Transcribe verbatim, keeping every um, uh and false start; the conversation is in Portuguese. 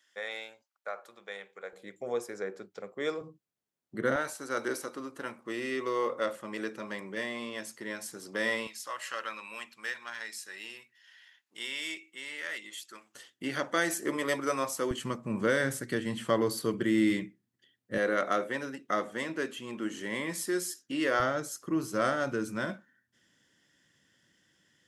Bem, tá tudo bem por aqui. Com vocês aí, tudo tranquilo? Graças a Deus está tudo tranquilo, a família também bem, as crianças bem, só chorando muito mesmo, mas é isso aí. E, e é isto. E rapaz, eu me lembro da nossa última conversa que a gente falou sobre era a venda de, a venda de indulgências e as cruzadas, né?